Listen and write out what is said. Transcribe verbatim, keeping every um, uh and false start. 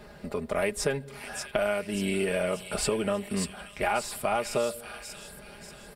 zweitausenddreizehn äh, die äh, sogenannten Glasfaser